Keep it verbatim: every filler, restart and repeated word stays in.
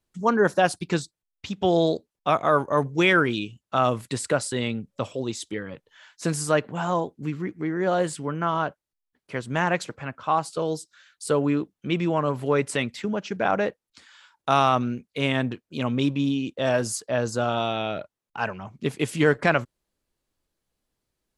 wonder if that's because people are, are, are wary of discussing the Holy Spirit, since it's like, well, we re- we realize we're not charismatics or Pentecostals, so we maybe want to avoid saying too much about it. Um, and you know, maybe as as uh, I don't know, if if you're kind of